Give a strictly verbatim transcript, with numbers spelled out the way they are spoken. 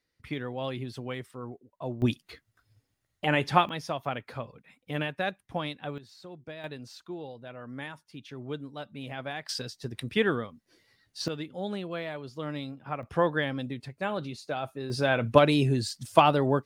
computer while he was away for a week. And I taught myself how to code. And at that point, I was so bad in school that our math teacher wouldn't let me have access to the computer room. So the only way I was learning how to program and do technology stuff is that a buddy whose father worked